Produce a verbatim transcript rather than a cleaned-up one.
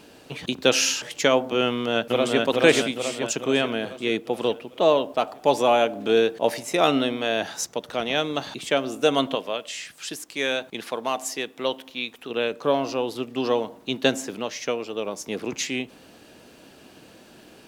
I też chciałbym wyraźnie podkreślić, oczekujemy jej powrotu. To tak poza jakby oficjalnym spotkaniem. I chciałem zdemontować wszystkie informacje, plotki, które krążą z dużą intensywnością, że do nas nie wróci.